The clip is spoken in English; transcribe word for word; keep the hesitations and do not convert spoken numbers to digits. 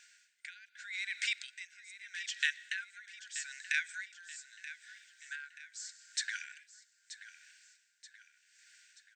God created people in his image, and every person, every person, every matters to God. To God. To God.